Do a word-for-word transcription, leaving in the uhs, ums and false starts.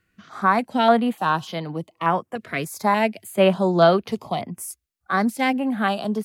High quality fashion without the price tag? Say hello to Quince. I'm snagging high-end